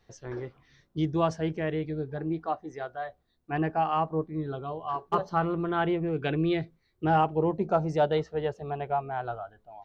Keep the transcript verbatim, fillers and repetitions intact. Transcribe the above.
होंगे जी। दुआ सही कह रही है क्योंकि गर्मी काफ़ी ज़्यादा है। मैंने कहा आप रोटी नहीं लगाओ, आप आप सालन बना रही हो क्योंकि गर्मी है, मैं आपको रोटी काफ़ी ज़्यादा इस वजह से मैंने कहा मैं लगा देता हूँ।